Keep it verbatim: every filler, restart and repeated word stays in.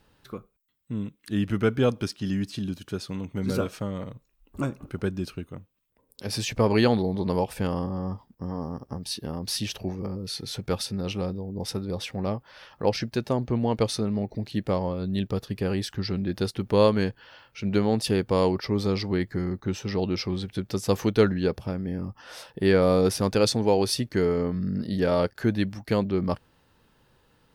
quoi. Mmh. Et il peut pas perdre parce qu'il est utile de toute façon, donc même c'est à ça. La fin, ouais. il peut pas être détruit, quoi. Et c'est super brillant d'en, d'en avoir fait un, un, un, psy, un psy, je trouve, euh, ce, ce personnage-là, dans, dans cette version-là. Alors je suis peut-être un peu moins personnellement conquis par euh, Neil Patrick Harris, que je ne déteste pas, mais je me demande s'il n'y avait pas autre chose à jouer que, que ce genre de choses. C'est peut-être, peut-être sa faute à lui après, mais... Euh, et euh, c'est intéressant de voir aussi qu'il n'y a que des bouquins de Mark